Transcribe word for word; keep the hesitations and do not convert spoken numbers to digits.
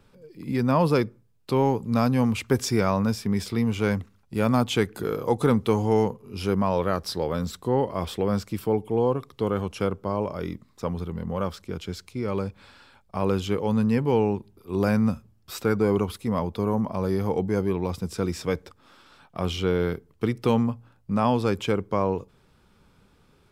Je naozaj to na ňom špeciálne, si myslím, že Janáček okrem toho, že mal rád Slovensko a slovenský folklór, ktorého čerpal aj samozrejme moravský a český, ale, ale že on nebol len stredoeurópskym autorom, ale jeho objavil vlastne celý svet. A že pritom naozaj čerpal